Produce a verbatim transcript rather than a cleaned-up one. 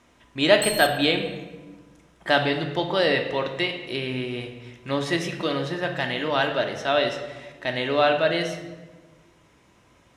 Mira que también, cambiando un poco de deporte, eh, no sé si conoces a Canelo Álvarez, ¿sabes? Canelo Álvarez